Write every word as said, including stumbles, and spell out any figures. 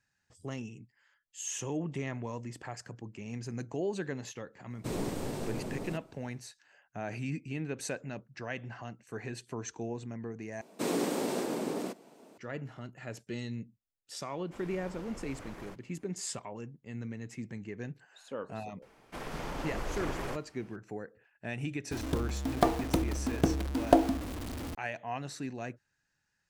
playing so damn well these past couple games, and the goals are going to start coming. But he's picking up points. Uh, he, he ended up setting up Dryden Hunt for his first goal as a member of the Avs. Dryden Hunt has been solid for the Avs. I wouldn't say he's been good, but he's been solid in the minutes he's been given. Serviceable. Um, yeah, serviceable. That's a good word for it. And he gets his first, gets the assist. But I honestly like